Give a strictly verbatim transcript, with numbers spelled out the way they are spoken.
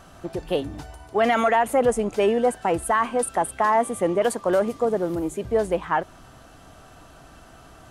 antioqueño, o enamorarse de los increíbles paisajes, cascadas y senderos ecológicos de los municipios de Jardín